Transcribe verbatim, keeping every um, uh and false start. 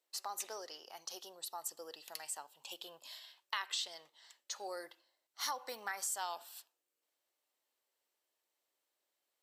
responsibility and taking responsibility for myself and taking action toward helping myself